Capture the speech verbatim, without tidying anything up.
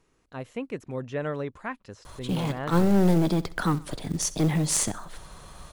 I think it's more generally practiced than you imagine. She had unlimited confidence in herself.